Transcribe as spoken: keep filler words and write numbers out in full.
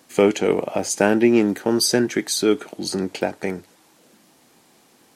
Photo are standing in concentric circles and clapping.